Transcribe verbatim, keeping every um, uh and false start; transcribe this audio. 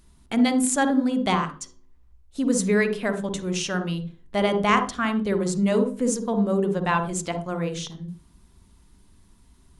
And then suddenly that. He was very careful to assure me that at that time there was no physical motive about his declaration.